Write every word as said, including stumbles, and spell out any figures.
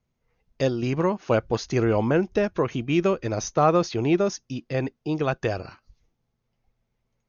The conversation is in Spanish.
El libro fue posteriormente prohibido en Estados Unidos y en Inglaterra.